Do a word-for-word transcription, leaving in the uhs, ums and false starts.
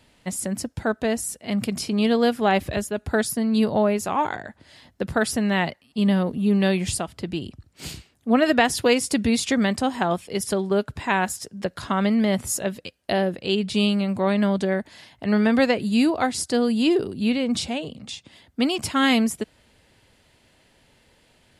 a sense of purpose and continue to live life as the person you always are, the person that, you know, you know yourself to be. One of the best ways to boost your mental health is to look past the common myths of of aging and growing older and remember that you are still you. You didn't change. Many times the